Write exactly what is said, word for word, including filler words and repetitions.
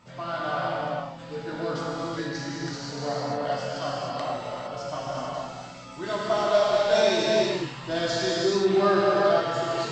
find out if it works to move in Jesus around. That's talking about. That's talking about. We don't find out today that shit do work.